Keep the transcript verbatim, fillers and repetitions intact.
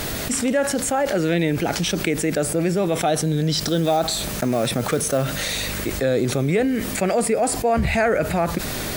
Ist wieder zur Zeit, also wenn ihr in den Plattenshop geht, seht das sowieso, aber falls ihr nicht drin wart, kann man euch mal kurz da äh, informieren. Von Ozzy Osbourne, Hair Apart.